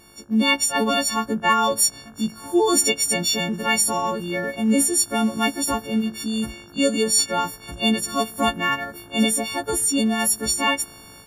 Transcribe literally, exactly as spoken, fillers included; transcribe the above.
Next, I want to talk about the coolest extension that I saw all year, and this is from Microsoft M V P Ilya Struff, and it's called Front Matter, and it's a headless C M S for static